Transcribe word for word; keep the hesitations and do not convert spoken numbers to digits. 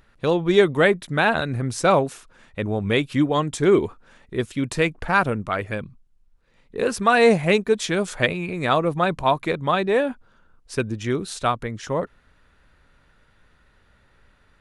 He'll be a great man himself, and will make you one too, if you take pattern by him. Is my handkerchief hanging out of my pocket, my dear?" said the Jew, stopping short.